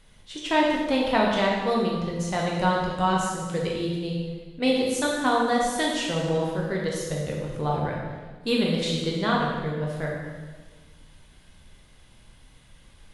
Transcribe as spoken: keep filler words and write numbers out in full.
She tried to think how Jack Wilmington's having gone to Boston for the evening made it somehow less censurable for her to spend it with Laura, even if she did not approve of her.